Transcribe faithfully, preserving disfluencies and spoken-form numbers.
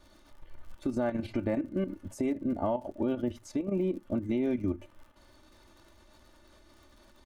Zu seinen Studenten zählten auch Ulrich Zwingli und Leo Jud.